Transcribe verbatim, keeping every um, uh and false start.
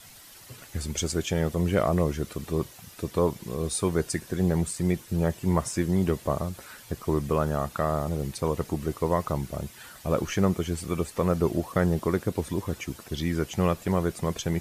Já jsem přesvědčený o tom, že ano, že toto, toto jsou věci, které nemusí mít nějaký masivní dopad, jako by byla nějaká, nevím, celorepubliková kampaň, ale už jenom to, že se to dostane do ucha několika posluchačů, kteří začnou nad těma věcma přemýšlet